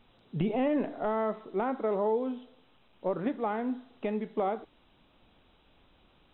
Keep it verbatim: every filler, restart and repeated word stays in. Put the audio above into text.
The end of lateral hose or lip lines can be plugged